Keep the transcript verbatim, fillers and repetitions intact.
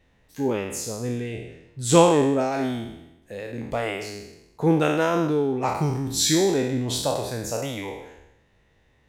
influenza nelle zone rurali eh, del paese, condannando la corruzione di uno Stato senza Dio,